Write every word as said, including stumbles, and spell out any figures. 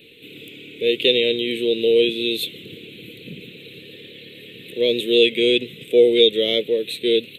make any unusual noises. Runs really good. Four-wheel drive works good.